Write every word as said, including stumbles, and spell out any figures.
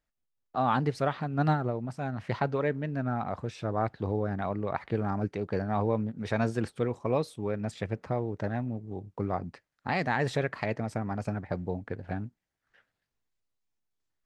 اه عندي بصراحة ان انا لو مثلا في حد قريب مني انا اخش ابعت له هو، يعني اقول له احكي له انا عملت ايه وكده. انا هو م- مش هنزل ستوري وخلاص والناس شافتها وتمام وكله عدى. عادي عايز اشارك حياتي مثلا مع ناس انا بحبهم كده، فاهم؟